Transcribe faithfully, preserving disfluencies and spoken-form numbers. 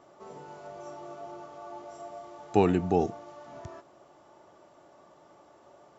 полибол